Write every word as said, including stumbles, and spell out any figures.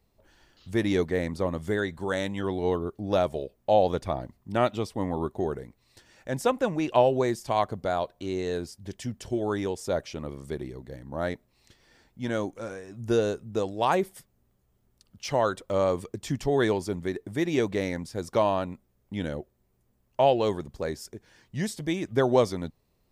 video games on a very granular level all the time, not just when we're recording. And something we always talk about is the tutorial section of a video game, right? You know, uh, the the life chart of tutorials in vid- video games has gone, you know, all over the place. It used to be there wasn't a